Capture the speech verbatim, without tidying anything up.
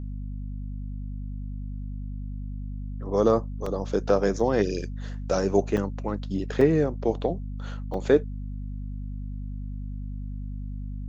Voilà, voilà, en fait, tu as raison et tu as évoqué un point qui est très important. En fait,